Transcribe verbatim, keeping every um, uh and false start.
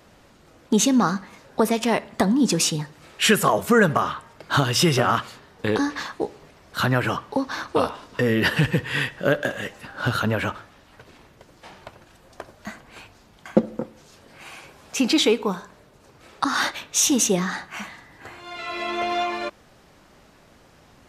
你先忙，我在这儿等你就行。是早夫人吧？啊，谢谢啊。呃，啊、我韩教授，我我呃呃呃，韩教授，请吃水果。啊，谢谢啊。